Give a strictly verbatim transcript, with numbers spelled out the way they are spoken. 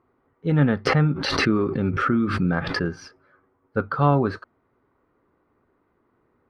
In an attempt to improve matters, the car was